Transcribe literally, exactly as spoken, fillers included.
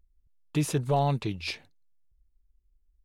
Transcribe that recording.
disadvantage,